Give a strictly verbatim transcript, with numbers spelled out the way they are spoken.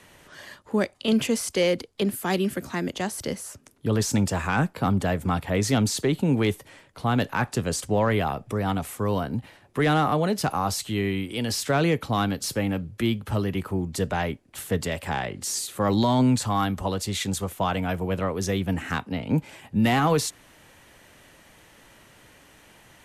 who are interested in fighting for climate justice. You're listening to Hack. I'm Dave Marchese. I'm speaking with climate activist warrior Brianna Fruin. Brianna, I wanted to ask you, in Australia, climate's been a big political debate for decades. For a long time, politicians were fighting over whether it was even happening. Now,